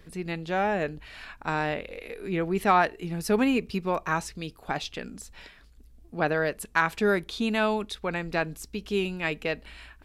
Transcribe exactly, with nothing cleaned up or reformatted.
Ninja. And, uh, you know, we thought, you know, so many people ask me questions, whether it's after a keynote, when I'm done speaking, I get